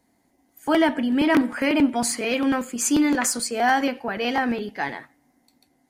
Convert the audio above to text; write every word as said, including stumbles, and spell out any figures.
Fue la primera mujer en poseer una oficina en la Sociedad de Acuarela Americana.